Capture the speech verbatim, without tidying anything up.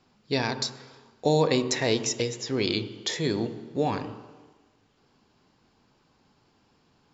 Yet, all it takes is three, two, one.